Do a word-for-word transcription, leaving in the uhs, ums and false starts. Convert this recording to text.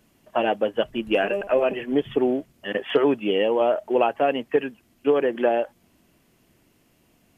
قەرابە زەقی دیارە ئەوانش میسر و سعودیەوە وڵاتانی تر جۆرێک لە